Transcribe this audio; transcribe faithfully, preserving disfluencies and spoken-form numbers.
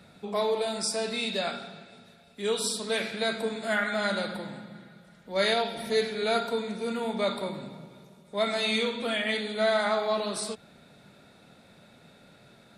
قولا سديدا يصلح لكم أعمالكم ويغفر لكم ذنوبكم ومن يطع الله ورسوله